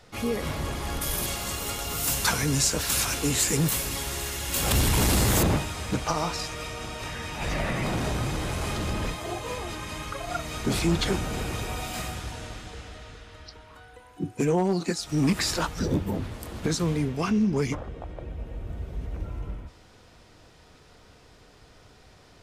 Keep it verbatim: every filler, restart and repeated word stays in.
Here. Time is a funny thing. The past. The future. It all gets mixed up. There's only one way.